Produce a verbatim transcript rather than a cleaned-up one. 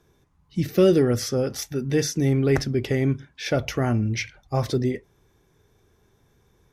He further asserts that this name later became "shatranj" after the